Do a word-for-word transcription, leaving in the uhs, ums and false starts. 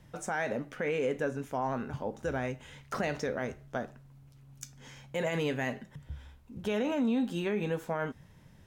outside and pray it doesn't fall and hope that I clamped it right. But in any event, getting a new gi or uniform